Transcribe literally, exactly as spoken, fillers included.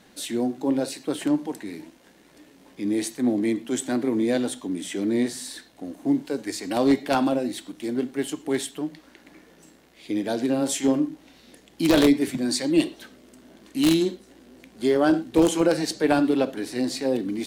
Con la situación porque en este momento están reunidas las comisiones conjuntas de Senado y Cámara discutiendo el presupuesto general de la Nación y la ley de financiamiento, y llevan dos horas esperando la presencia del ministro